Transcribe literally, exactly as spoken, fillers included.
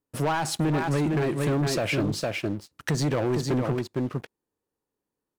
last minute late night film sessions because he'd always been always been prepared.